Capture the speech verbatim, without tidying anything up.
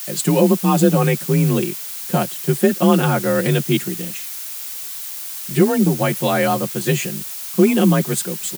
as to oviposit on a clean leaf, cut to fit on agar in a petri dish. During the whitefly oviposition, clean a microscope slide.